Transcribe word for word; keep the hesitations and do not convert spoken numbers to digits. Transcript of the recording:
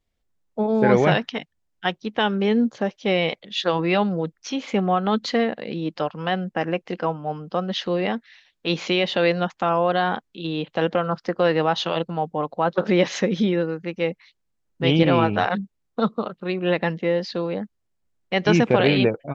Uh, Pero bueno, sabes que aquí también, sabes que llovió muchísimo anoche y tormenta eléctrica, un montón de lluvia, y sigue lloviendo hasta ahora y está el pronóstico de que va a llover como por cuatro días seguidos, así que me quiero y, matar. Horrible la cantidad de lluvia. y Entonces por ahí, terrible.